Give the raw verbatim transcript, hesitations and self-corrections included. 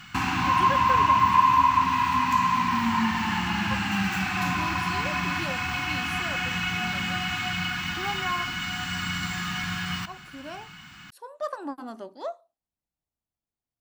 손바닥만 하다고?